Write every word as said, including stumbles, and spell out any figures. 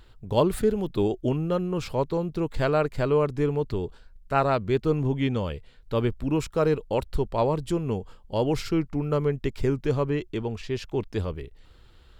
গল্ফের মতো অন্যান্য স্বতন্ত্র খেলার খেলোয়াড়দের মতো তারা বেতনভোগী নয়, তবে পুরস্কারের অর্থ পাওয়ার জন্য অবশ্যই টুর্নামেন্টে খেলতে হবে এবং শেষ করতে হবে।